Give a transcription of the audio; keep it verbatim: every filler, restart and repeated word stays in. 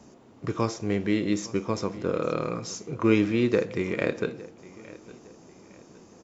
because maybe it's because of the s~ gravy that they added